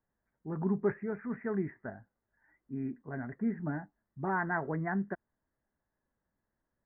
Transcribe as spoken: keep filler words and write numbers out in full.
L'agrupació socialista i l'anarquisme va anar guanyant terreny.